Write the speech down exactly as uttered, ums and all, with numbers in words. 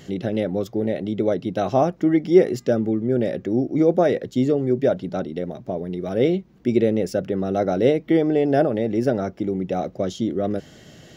နေထိုင်တဲ့မော်စကိုနဲ့အနီးတစ်ဝိုက်ဒေသဟာတူရကီရဲ့အစ္စတန်ဘူလ်မြို့နဲ့အတူဥရောပရဲ့အကြီးဆုံးမြို့ပြဒေသတွေထဲမှာပါဝင်နေပါတယ်။ပြီးခဲ့တဲ့နှစ်စက်တင်ဘာလကလည်းကရမ်လင်နန်းတော်နဲ့၄၅ကီလိုမီတာအကွာရှိရာမတ်